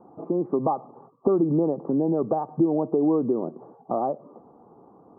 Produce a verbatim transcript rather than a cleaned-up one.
change for about thirty minutes, and then they're back doing what they were doing. All right?